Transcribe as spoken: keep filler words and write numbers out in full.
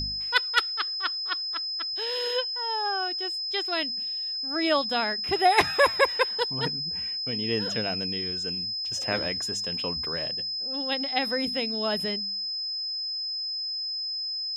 oh, just just went real dark there. when, when you didn't turn on the news and just have existential dread. When everything wasn't